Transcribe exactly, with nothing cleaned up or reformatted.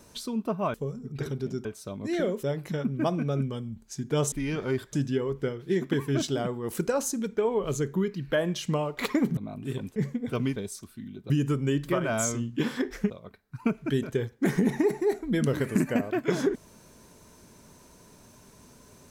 so unterhalten. Und dann könnt ihr seltsam, okay? Ja, denken, Mann, Mann, Mann, sind das ihr euch Idioten? Ich bin viel schlauer. Für das sind wir da, also eine gute Benchmark. Ja. Damit besser fühlen. Wieder nicht genau. Weit sein. Bitte. Wir machen das gerne.